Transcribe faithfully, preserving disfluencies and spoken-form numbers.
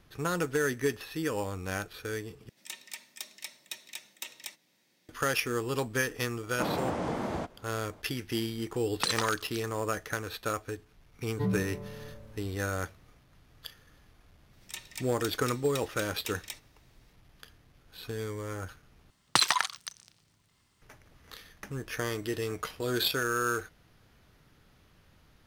It's not a very good seal on that, so you pressure a little bit in the vessel. Uh, P V equals N R T and all that kind of stuff. It means the the uh, water's going to boil faster. So uh, I'm going to try and get in closer.